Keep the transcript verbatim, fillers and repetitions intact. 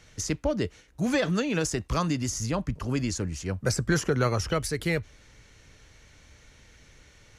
C'est pas de... Gouverner, là, c'est de prendre des décisions puis de trouver des solutions. Ben, c'est plus que de l'horoscope. C'est qu'il y a